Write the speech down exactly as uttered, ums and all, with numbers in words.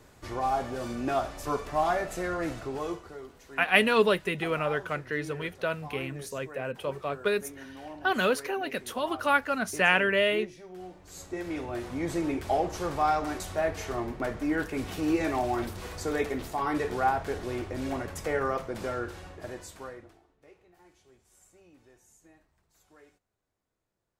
drive them nuts. Proprietary glow coat treatment. I, I know like they do in other countries, and we've done games like that at twelve o'clock, but it's, I don't know, it's kind of like at twelve o'clock on a Saturday. It's a visual stimulant using the ultraviolet spectrum my deer can key in on so they can find it rapidly and want to tear up the dirt that it's sprayed on.